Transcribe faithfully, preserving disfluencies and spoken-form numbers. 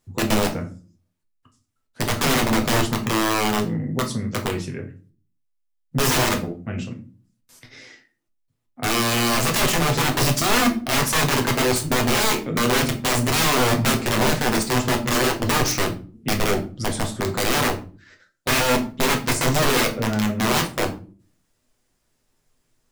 куда-то. Хотя Хейгена, конечно, про Готсмана такое себе. Desirable mention. Затем, что мы в позитиве, Александр, который с добрый, давайте поздравим Беккера Мэйфилда с тем, что он провел лучшую игру за всю свою карьеру. Его посадили на лавку,